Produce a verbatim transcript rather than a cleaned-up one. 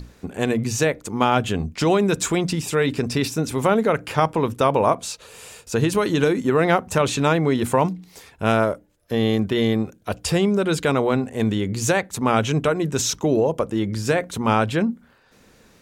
an exact margin. Join the twenty-three contestants. We've only got a couple of double-ups. So here's what you do. You ring up, tell us your name, where you're from, uh, and then a team that is going to win and the exact margin. Don't need the score, but the exact margin.